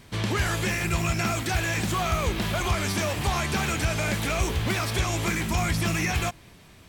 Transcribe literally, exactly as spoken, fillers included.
We're being all I know that it's true, and why we still fight, I don't have a clue. We are still really boys till the end of